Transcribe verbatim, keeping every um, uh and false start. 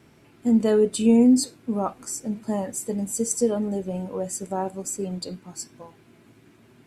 And there were dunes, rocks, and plants that insisted on living where survival seemed impossible.